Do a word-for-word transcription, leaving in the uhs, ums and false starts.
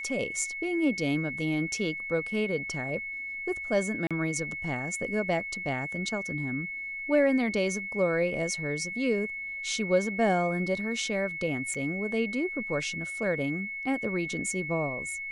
taste, being a dame of the antique brocaded type, with pleasant memories of the past that go back to Bath and Cheltenham, where in their days of glory as hers of youth, she was a belle and did her share of dancing with a due proportion of flirting at the Regency balls.